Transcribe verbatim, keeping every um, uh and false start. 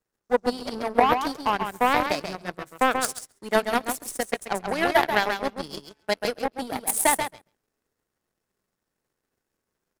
will be in Milwaukee on Friday, November first. We don't know the specifics of where that rally will be, but it will be at seven.